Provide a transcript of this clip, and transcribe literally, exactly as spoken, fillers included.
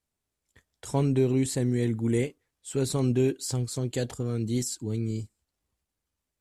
trente-deux rue Samuel Goulet, soixante-deux, cinq cent quatre-vingt-dix, Oignies